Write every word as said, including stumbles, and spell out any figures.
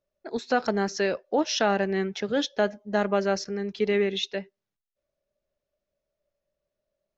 Устаканасы Ош шаарынын чыгыш дарбазасынан кире бериште.